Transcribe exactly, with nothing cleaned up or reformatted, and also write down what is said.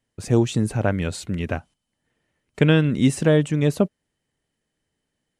세우신 사람이었습니다. 그는 이스라엘 중에서